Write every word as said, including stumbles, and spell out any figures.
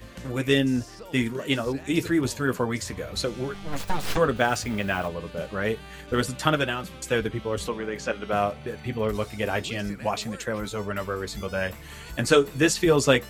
within the, you know, E three was three or four weeks ago. So we're, we're still sort of basking in that a little bit, right? There was a ton of announcements there that people are still really excited about. That people are looking at I G N, watching the trailers over and over every single day. And so this feels like